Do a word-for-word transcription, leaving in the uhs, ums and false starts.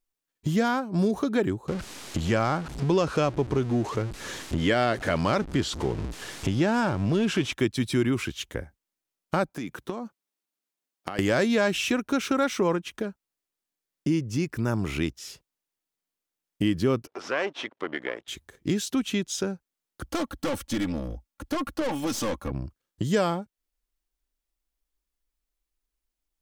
Я муха-горюха, я блоха-попрыгуха, я комар-пескун, я мышечка-тютюрюшечка. А ты кто? А я ящерка-широшорочка. Иди к нам жить. Идет зайчик-побегайчик и стучится. Кто-кто в тюрьму? Кто-кто в высоком? Я.